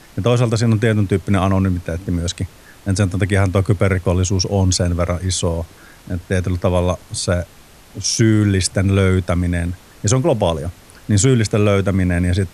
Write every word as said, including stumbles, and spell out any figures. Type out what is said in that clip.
Ja toisaalta siinä on tietyn tyyppinen anonymiteetti myöskin. Et sen takiahan tuo kyberrikollisuus on sen verran iso, että tietyllä tavalla se syyllisten löytäminen, ja se on globaalia, niin syyllisten löytäminen ja sitten